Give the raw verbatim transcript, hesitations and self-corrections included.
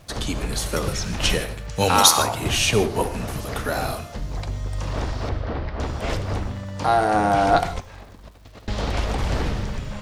Keeping his fellas in check, almost Ow. like he's showboating for the crowd. Uh...